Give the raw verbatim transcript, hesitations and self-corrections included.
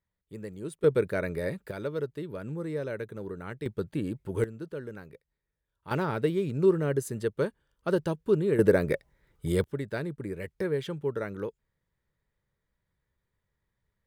இந்த நியூஸ் பேப்பர்காரங்க கலவரத்தை வன்முறையால அடக்குன ஒரு நாட்டைப் பத்தி புகழ்ந்து தள்ளுனாங்க, ஆனா அதையே இன்னொரு நாடு செஞ்சப்ப அத தப்புன்னு எழுதுறாங்க. எப்படித்தான் இப்படி ரெட்ட வேஷம் போடுறாங்களோ!